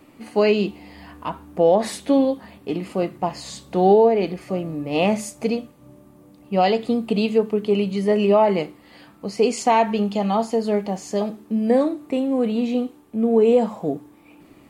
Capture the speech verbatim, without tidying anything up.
foi apóstolo, ele foi pastor, ele foi mestre. E olha que incrível, porque ele diz ali, olha, vocês sabem que a nossa exortação não tem origem no erro.